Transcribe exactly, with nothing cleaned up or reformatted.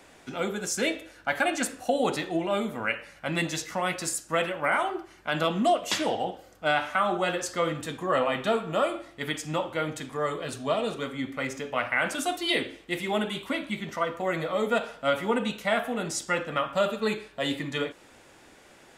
over the sink. I kind of just poured it all over it and then just tried to spread it around, and I'm not sure uh, how well it's going to grow. I don't know if it's not going to grow as well as whether you placed it by hand, so it's up to you. If you want to be quick, you can try pouring it over. Uh, if you want to be careful and spread them out perfectly, uh, you can do it